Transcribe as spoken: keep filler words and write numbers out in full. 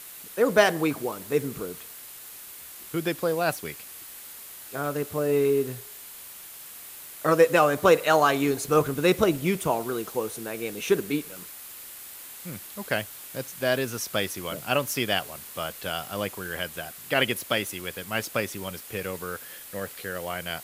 They were bad in week one. They've improved. Who'd they play last week? Uh, they played... Or they, no, they played L I U and Smoking, but they played Utah really close in that game. They should have beaten them. Hmm, okay. That's, that is a spicy one. I don't see that one, but uh, I like where your head's at. Got to get spicy with it. My spicy one is Pitt over North Carolina.